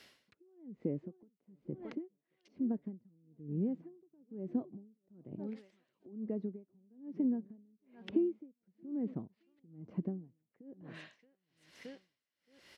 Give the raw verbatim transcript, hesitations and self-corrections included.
플로렌스에서 꽃차 세트, 신박한 정리를 위해 상도 가구에서 몬스터렉, 온 가족의 건강을 생각하는 케이세이프 숨에서 비말 차단 마스크,